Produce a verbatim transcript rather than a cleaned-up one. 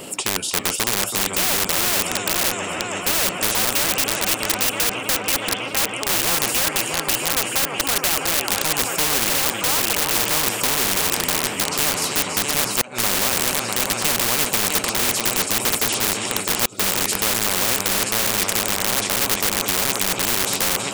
Cheers. So there's something else that we can do about